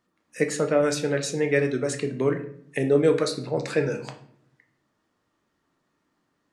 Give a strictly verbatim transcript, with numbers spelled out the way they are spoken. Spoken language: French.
ex-international sénégalais de basket-ball, est nommé au poste d'entraîneur.